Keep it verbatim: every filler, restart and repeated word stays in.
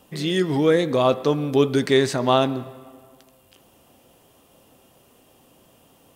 जीव हुए गौतम बुद्ध के समान।